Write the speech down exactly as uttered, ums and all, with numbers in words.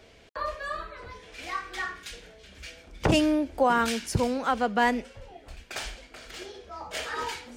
Thingkuang chung a va banh.